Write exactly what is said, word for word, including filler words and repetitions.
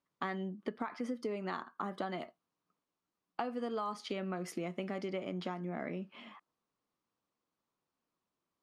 And the practice of doing that, I've done it over the last year mostly. I think I did it in January.